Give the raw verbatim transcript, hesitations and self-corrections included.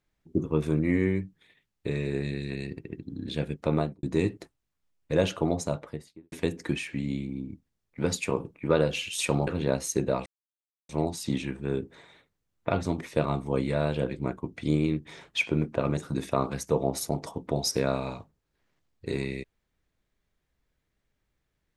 beaucoup de revenus et j'avais pas mal de dettes. Et là, je commence à apprécier le fait que je suis, tu vois, sur, tu vois, là, je- sur mon, j'ai assez d'argent si je veux, par exemple, faire un voyage avec ma copine, je peux me permettre de faire un restaurant sans trop penser à, et